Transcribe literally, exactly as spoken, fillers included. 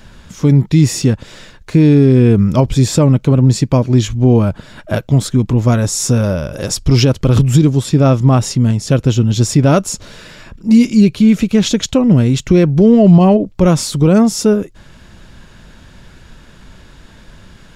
Foi notícia que a oposição na Câmara Municipal de Lisboa uh, conseguiu aprovar essa, esse projeto para reduzir a velocidade máxima em certas zonas da cidade. E, e aqui fica esta questão, não é? Isto é bom ou mau para a segurança?